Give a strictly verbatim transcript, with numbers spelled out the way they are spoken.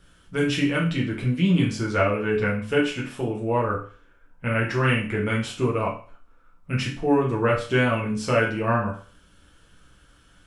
Then she emptied the conveniences out of it and fetched it full of water, and I drank and then stood up, and she poured the rest down inside the armor.